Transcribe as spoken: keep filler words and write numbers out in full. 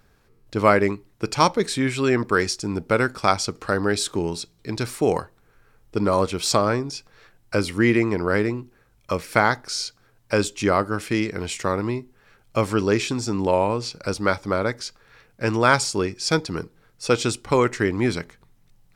dividing the topics usually embraced in the better class of primary schools into four: the knowledge of signs, as reading and writing, of facts, as geography and astronomy, of relations and laws, as mathematics, and lastly, sentiment, such as poetry and music.